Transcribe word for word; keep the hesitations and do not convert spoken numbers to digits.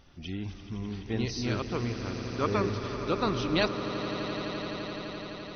G, więc... Nie, nie o to mi chodzi. Dotąd, dotąd miasto...